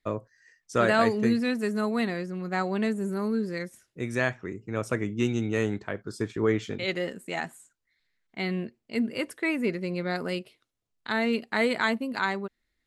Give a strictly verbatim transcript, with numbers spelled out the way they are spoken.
So, so without I, I think, losers, there's no winners, and without winners, there's no losers. Exactly. You know, it's like a yin and yang type of situation. It is, yes. And it, it's crazy to think about. Like, I, I, I think I would